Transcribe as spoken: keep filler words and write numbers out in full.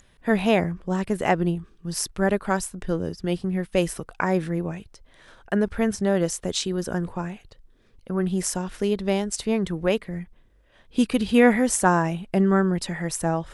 Her hair, black as ebony, was spread across the pillows, making her face look ivory white, and the prince noticed that she was unquiet, and when he softly advanced, fearing to wake her, he could hear her sigh and murmur to herself,